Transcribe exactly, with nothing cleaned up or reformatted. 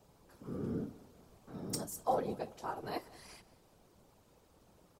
z oliwek czarnych.